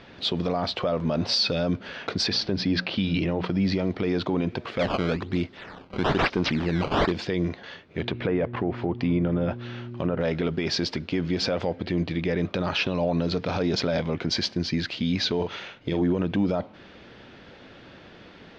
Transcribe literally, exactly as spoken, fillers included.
So over the last twelve months, um, consistency is key. You know, for these young players going into professional rugby, consistency is a massive thing. You know, to play at Pro fourteen on a on a regular basis, to give yourself opportunity to get international honours at the highest level. Consistency is key. So, you know, we want to do that.